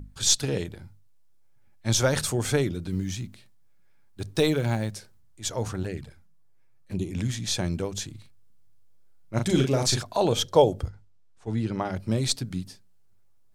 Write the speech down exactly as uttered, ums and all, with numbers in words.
gestreden. En zwijgt voor velen de muziek. De tederheid is overleden. En de illusies zijn doodziek. Natuurlijk laat zich alles kopen voor wie er maar het meeste biedt.